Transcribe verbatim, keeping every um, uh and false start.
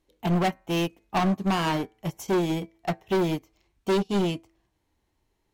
enwedig ond mae y tŷ y pryd dihid